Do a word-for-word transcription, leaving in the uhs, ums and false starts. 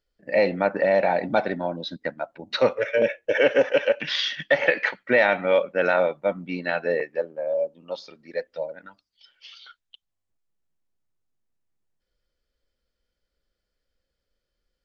È il mat- era il matrimonio, sentiamo appunto, era il compleanno della bambina de- del, del nostro direttore, no?